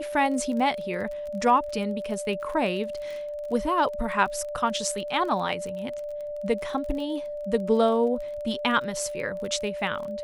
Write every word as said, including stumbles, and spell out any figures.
friends he met here dropped in because they craved, without perhaps consciously analyzing it, the company, the glow, the atmosphere which they found.